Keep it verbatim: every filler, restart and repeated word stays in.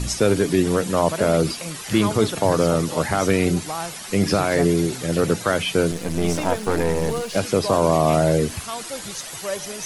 instead of it being written off as being postpartum or having anxiety and or depression and being offered an S S R I